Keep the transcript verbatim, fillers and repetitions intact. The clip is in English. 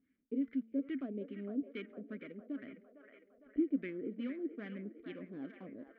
It is constructed by making one stitch and forgetting seven. Peekaboo is the only friend the mosquito has on it.